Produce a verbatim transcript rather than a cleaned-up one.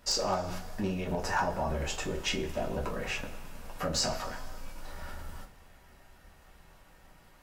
of being able to help others to achieve that liberation from suffering.